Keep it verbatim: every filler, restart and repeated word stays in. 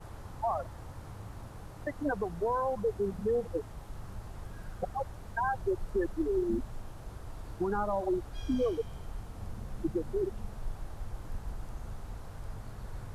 heart. Thinking of the world that we live in, what God would do, we're not always feeling because we